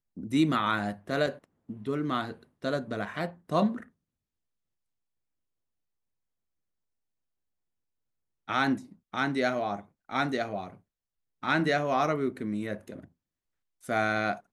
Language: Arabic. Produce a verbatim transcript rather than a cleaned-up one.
دي مع تلات دول مع تلات بلحات تمر. عندي عندي قهوة عربي عندي قهوة عربي عندي قهوة عربي وكميات كمان. ف